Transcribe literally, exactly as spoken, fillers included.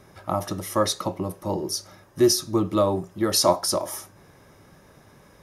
after the first couple of pulls. This will blow your socks off.